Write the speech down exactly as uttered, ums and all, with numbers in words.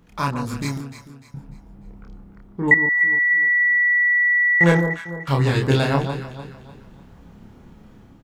อ่านหนังสือนั้นเขาใหญ่ไปแล้ว